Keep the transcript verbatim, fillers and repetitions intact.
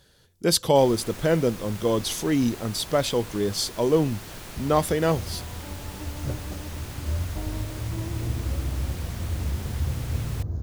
This call is dependent on God's free and special grace alone, nothing else.